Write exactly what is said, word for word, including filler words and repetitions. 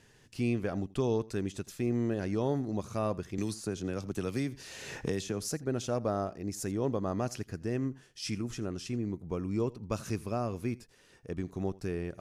קים ועמותות משתתפים היום ומחר בכינוס שנערך בתל אביב, שעוסק בין השאר בניסיון, במאמץ לקדם שילוב של אנשים עם מוגבלויות בחברה הערבית במקומות